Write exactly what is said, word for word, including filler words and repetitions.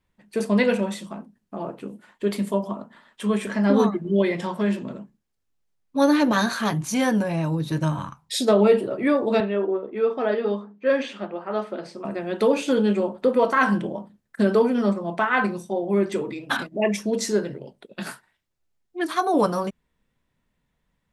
就从那个时候喜欢的，然后就就挺疯狂的，就会去看他录节哇目、演唱会什么的。哇，那还蛮罕见的诶，我觉得。是的，我也觉得，因为我感觉我因为后来就有认识很多他的粉丝嘛，感觉都是那种都比我大很多，可能都是那种什么八零后或者九零年代初期的那种。对。因为他们我能理